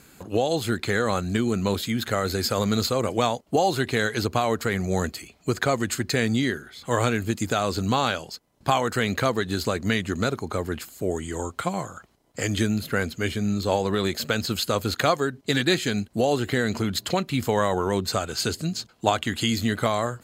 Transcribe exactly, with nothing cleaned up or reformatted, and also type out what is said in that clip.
Walser Care on new and most used cars they sell in Minnesota. Well, Walser Care is a powertrain warranty with coverage for ten years or one hundred fifty thousand miles. Powertrain coverage is like major medical coverage for your car. Engines, transmissions, all the really expensive stuff is covered. In addition, Walser Care includes twenty-four hour roadside assistance, lock your keys in your car,